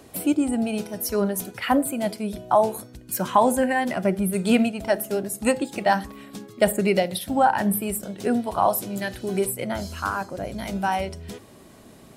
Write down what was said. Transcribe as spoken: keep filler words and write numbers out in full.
für diese Meditation ist, du kannst sie natürlich auch zu Hause hören, aber diese Gehmeditation ist wirklich gedacht, dass du dir deine Schuhe anziehst und irgendwo raus in die Natur gehst, in einen Park oder in einen Wald.